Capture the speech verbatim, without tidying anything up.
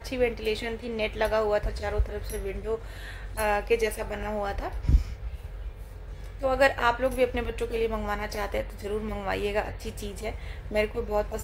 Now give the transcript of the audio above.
अच्छी वेंटिलेशन थी, नेट लगा हुआ था चारों तरफ से, विंडो के जैसा बना हुआ था। तो अगर आप लोग भी अपने बच्चों के लिए मंगवाना चाहते हैं तो ज़रूर मंगवाइएगा, अच्छी चीज़ है, मेरे को बहुत